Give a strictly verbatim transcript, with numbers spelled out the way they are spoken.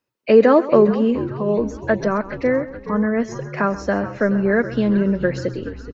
Adolf Ogi holds a Doctor Honoris Causa from European University.